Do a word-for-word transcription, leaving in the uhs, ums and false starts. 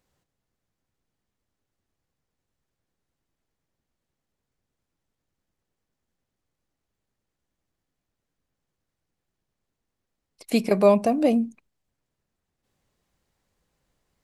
Fica bom também.